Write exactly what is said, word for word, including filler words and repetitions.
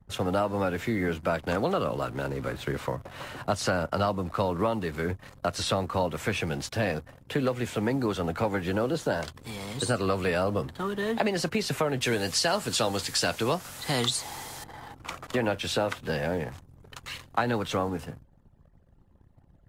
from an album out a few years back now. Well, not all that many, about three or four. That's uh, an album called Rendezvous. That's a song called A Fisherman's Tale. Two lovely flamingos on the cover. Did you notice that? Yes. Isn't that a lovely album? Oh, it is. I mean, it's a piece of furniture in itself. It's almost acceptable. It is. You're not yourself today, are you? I know what's wrong with you.